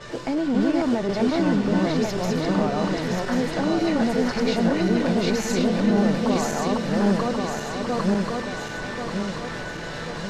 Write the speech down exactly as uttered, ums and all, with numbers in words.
Any real meditation is supposed to God, and it's only a meditation when you can just see more of God, more God, more God.